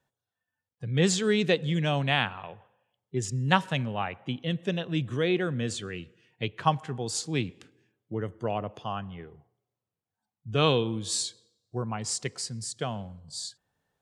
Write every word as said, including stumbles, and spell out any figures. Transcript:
The misery that you know now is nothing like the infinitely greater misery a comfortable sleep would have brought upon you. Those were my sticks and stones.